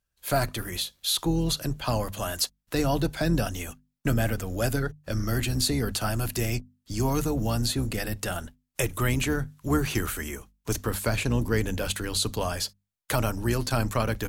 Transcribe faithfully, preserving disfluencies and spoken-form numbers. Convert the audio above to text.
Factories, schools, and power plants, they all depend on you. No matter the weather, emergency, or time of day, you're the ones who get it done. At Grainger, we're here for you with professional-grade industrial supplies. Count on real-time product